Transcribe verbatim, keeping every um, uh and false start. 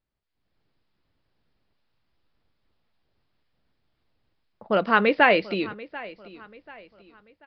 โหระพาไม่ใส่สิ